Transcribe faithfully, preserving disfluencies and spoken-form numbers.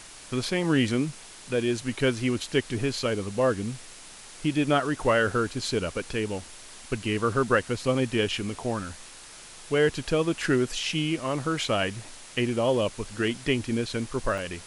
For the same reason, that is, because he would stick to his side of the bargain, he did not require her to sit up at table, but gave her her breakfast on a dish in the corner, where, to tell the truth, she, on her side, ate it all up with great daintiness and propriety.